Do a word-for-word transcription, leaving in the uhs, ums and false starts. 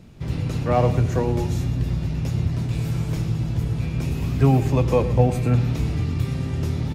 Throttle controls. Dual flip up bolster.